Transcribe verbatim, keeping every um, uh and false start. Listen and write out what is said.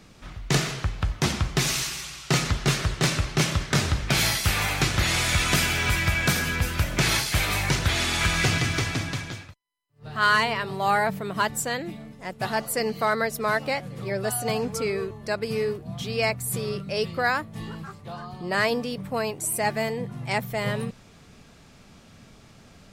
Hi, I'm Laura from Hudson at the Hudson Farmers Market. You're listening to W G X C Acra, ninety point seven F M.